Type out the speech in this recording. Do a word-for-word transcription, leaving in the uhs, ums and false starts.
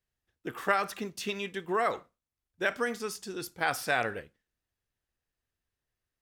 The crowds continued to grow. That brings us to this past Saturday.